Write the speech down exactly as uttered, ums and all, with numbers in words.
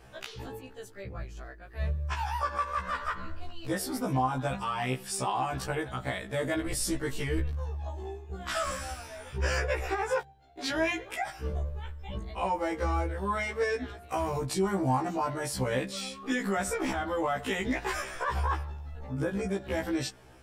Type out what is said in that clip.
Let's, let's eat this great white shark, okay? You can eat this was the mod that I saw on Twitter. Okay, they're gonna be super cute. Oh my god. It has a drink. Oh my god, Raven. Oh, do I want to mod my Switch? The aggressive hammer whacking. Literally the definition